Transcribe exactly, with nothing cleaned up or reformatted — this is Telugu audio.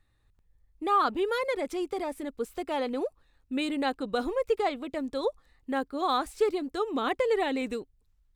నా అభిమాన రచయిత రాసిన పుస్తకాలను మీరు నాకు బహుమతిగా ఇవ్వటంతో నాకు ఆశ్చర్యంతో మాటలు రాలేదు.